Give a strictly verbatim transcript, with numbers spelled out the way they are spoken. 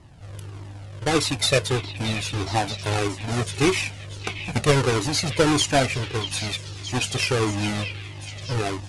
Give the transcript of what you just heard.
Basic setup is you have a water dish. Again guys, this is demonstration purposes, just to show you, you know,